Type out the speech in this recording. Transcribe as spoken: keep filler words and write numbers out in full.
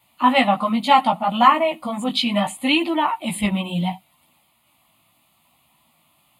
Aveva cominciato a parlare con vocina stridula e femminile.